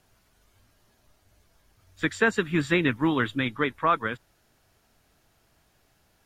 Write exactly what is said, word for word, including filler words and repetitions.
Successive Husainid rulers made great progress